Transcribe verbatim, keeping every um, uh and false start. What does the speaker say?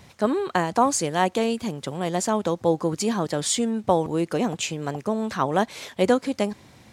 咁誒、呃、當時咧，基廷總理咧收到報告之後，就宣布會舉行全民公投咧，嚟到決定